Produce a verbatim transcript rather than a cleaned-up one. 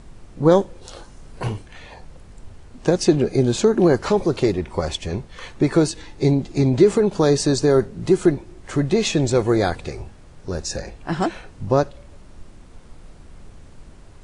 Well, that's in, in a certain way a complicated question, because in, in different places there are different traditions of reacting, let's say. Uh-huh. But